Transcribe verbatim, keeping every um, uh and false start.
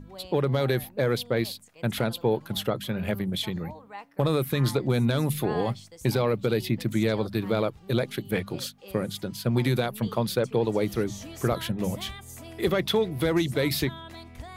automotive, aerospace, and transport, construction, and heavy machinery. One of the things that we're known for is our ability to be able to develop electric vehicles, for instance, and we do that from concept all the way through production launch. If I talk very basic